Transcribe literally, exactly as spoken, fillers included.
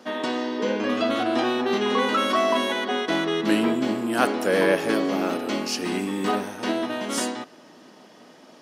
Minha terra é Laranjeiras.